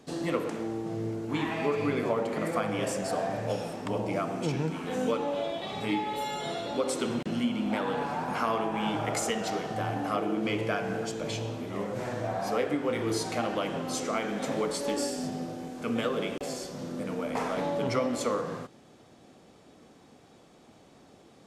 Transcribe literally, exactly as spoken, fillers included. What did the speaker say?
You know, we work really hard to kind of find the essence of, of what the album should mm-hmm. be, and what the what's the leading melody, and how do we accentuate that, and how do we make that more special, you know? So everybody was kind of like striving towards this, the melodies in a way, like the drums are